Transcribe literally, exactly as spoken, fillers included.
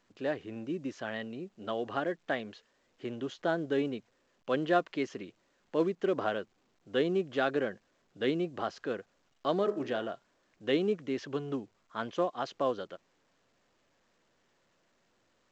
इतल्या हिंदी दिसाळ्यांनी नवभारत टायम्स, हिंदुस्तान दैनिक, पंजाब केसरी, पवित्र भारत, दैनिक जागरण, दैनिक भास्कर, अमर उजाला, दैनिक देशबंधू हांचो आस्पाव जाता.